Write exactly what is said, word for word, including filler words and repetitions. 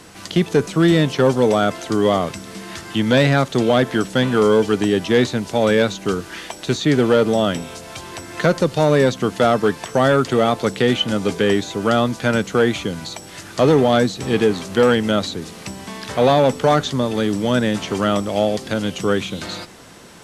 Keep the three inch overlap throughout. You may have to wipe your finger over the adjacent polyester to see the red line. Cut the polyester fabric prior to application of the base around penetrations. Otherwise, it is very messy. Allow approximately one inch around all penetrations.